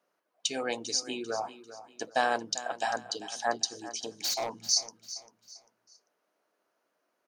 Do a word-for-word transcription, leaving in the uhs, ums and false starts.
During this era, the band abandoned fantasy-themed songs.